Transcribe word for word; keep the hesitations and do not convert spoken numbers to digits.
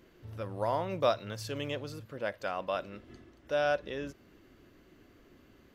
the wrong button, assuming it was the projectile button. That is